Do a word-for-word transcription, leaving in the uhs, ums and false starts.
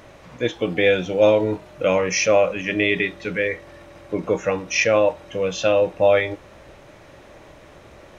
This could be as long or as short as you need it to be. Could go from short to a sell point.